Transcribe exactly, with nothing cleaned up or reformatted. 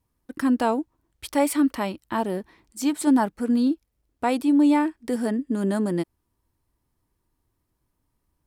झारखन्डआव फिथाइ सामथाइ आरो जिब जुनारफोरनि बायदिमैया दोहोन नुनो मोनो।